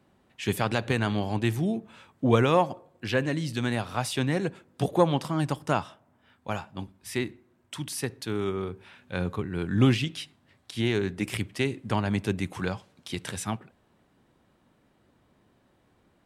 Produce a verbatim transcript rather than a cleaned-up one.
Je vais faire de la peine à mon rendez-vous ou alors j'analyse de manière rationnelle pourquoi mon train est en retard. Voilà, donc c'est toute cette euh, euh, logique qui est euh, décryptée dans la méthode des couleurs, qui est très simple.